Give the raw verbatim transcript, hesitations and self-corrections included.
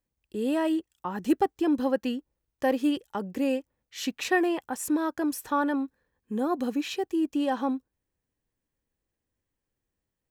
ए I आधिपत्यं भवति तर्हि अग्रे शिक्षणे अस्माकं स्थानं न भविष्यतीति अहम्